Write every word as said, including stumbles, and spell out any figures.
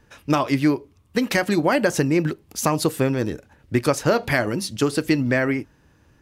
Now, if you think carefully, why does her name sound so familiar? Because her parents, Josephine Mary